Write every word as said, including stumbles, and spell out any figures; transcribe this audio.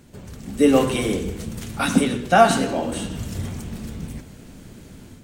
de lo que acertásemos.